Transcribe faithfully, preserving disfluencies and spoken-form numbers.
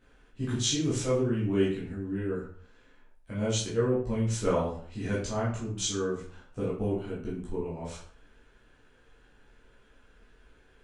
He could see the feathery wake in her rear, and as the aeroplane fell, he had time to observe that a boat had been put off.